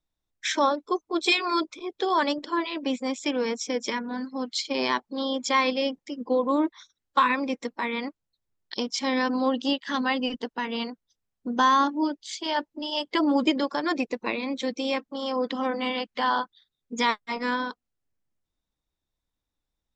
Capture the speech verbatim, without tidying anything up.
স্বল্প পুঁজির মধ্যে তো অনেক ধরনের বিজনেসই রয়েছে, যেমন হচ্ছে আপনি চাইলে একটি গরুর ফার্ম দিতে পারেন, এছাড়া মুরগির খামার দিতে পারেন, বা হচ্ছে আপনি একটা মুদি দোকানও দিতে পারেন যদি আপনি ও ধরনের একটা জায়গা